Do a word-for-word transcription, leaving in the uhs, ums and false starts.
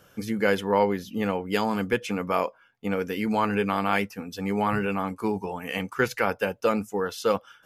You guys were always, you know, yelling and bitching about, you know, that you wanted it on iTunes and you wanted it on Google, and, and Chris got that done for us. So